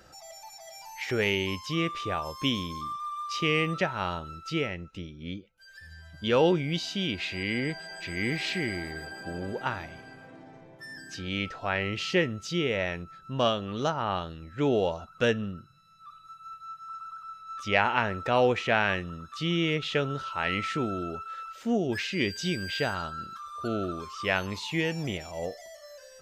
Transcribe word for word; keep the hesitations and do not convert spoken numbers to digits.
水皆漂碧，千丈见底。游鱼细时，直视无碍。急湍甚见，猛浪若奔。夹岸高山，皆生寒树，复视镜上，互相喧邈。